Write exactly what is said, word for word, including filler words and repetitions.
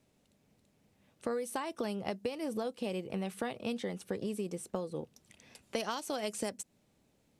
For recycling, a bin is located in the front entrance for easy disposal. They also accept